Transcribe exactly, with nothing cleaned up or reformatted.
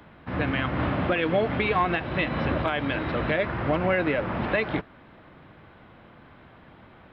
Then, ma'am. But it won't be on that fence in five minutes, okay? One way or the other. Thank you.